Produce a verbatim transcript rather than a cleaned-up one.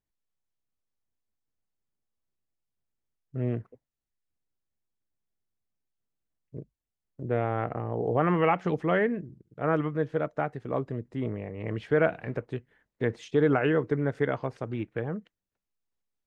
إمم. ده هو انا ما بلعبش اوفلاين، انا اللي ببني الفرقه بتاعتي في الالتيميت تيم. يعني هي مش فرق، انت بت- بتشتري اللعيبه وبتبني فرقه خاصه بيك، فاهم؟